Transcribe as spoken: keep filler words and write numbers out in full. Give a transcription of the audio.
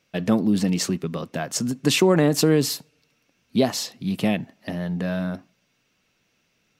Uh, don't lose any sleep about that. So th- the short answer is yes, you can. And uh,